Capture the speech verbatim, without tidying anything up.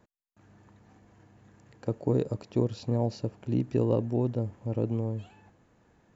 какой актер снялся в клипе loboda родной